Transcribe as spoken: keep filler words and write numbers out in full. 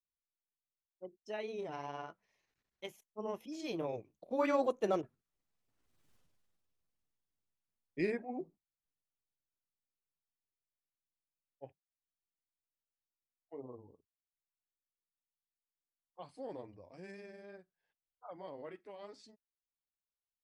めっちゃいいな。え、そのフィジーの公用語って何？英語？あ、はいはいはい。あ、そうなんだ。へえ。あ、まあ、割と安心。